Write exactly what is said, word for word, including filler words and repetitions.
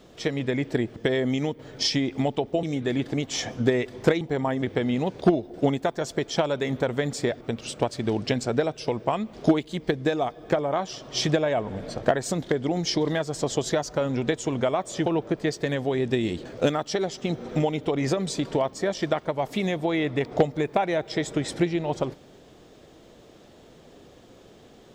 zece mii de litri pe minut și motopomii de litri mici de trei pe mai pe minut, cu unitatea specială de intervenție pentru situații de urgență de la Ciolpan, cu echipe de la Călăraș și de la Ialomița, care sunt pe drum și urmează să sosească în județul Galați și acolo cât este nevoie de ei. În același timp monitorizăm situația și dacă va fi nevoie de completarea acestui sprijin, o să-l